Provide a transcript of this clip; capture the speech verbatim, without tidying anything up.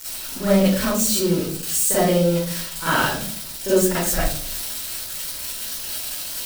when it comes to setting uh, those expect